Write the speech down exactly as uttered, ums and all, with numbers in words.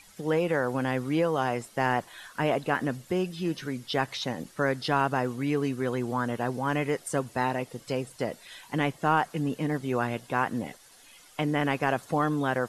later when I realized that I had gotten a big, huge rejection for a job I really, really wanted. I wanted it so bad I could taste it. And I thought in the interview I had gotten it. And then I got a form letter